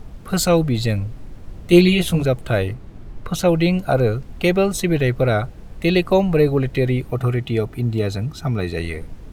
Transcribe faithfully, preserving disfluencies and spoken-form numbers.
फोसाव बिजों, टेली सुंजाबथाय, फोसावदिं आरो cable सिबिथायफोरा telecom regulatory authority of इन्डियाजों सामलायजायो।